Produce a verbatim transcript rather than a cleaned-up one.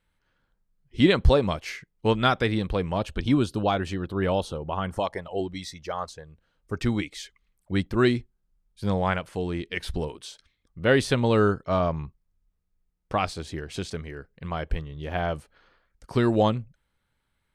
He didn't play much. Well, not that he didn't play much, but he was the wide receiver three also behind fucking Olabisi Johnson for two weeks. Week three, he's in the lineup fully, explodes. Very similar um, process here, system here, in my opinion. You have the clear one,